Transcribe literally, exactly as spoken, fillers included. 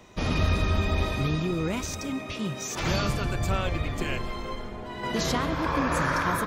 May you rest in peace. Now's not the time to be dead. The Shadow of Vincent has